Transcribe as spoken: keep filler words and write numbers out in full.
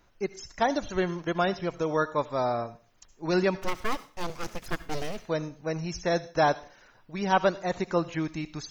it kind of rem- reminds me of the work of uh, William Purford in Ethics of Belief when, when he said that we have an ethical duty to